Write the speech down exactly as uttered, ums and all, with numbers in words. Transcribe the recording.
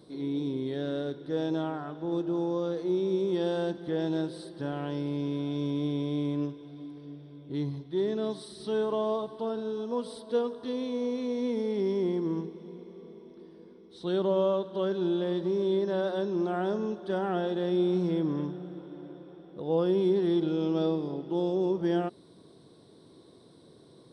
إياك نعبد وإياك نستعين اهدنا الصراط المستقيم صراط الذين أنعمت عليهم غير المغضوب عليهم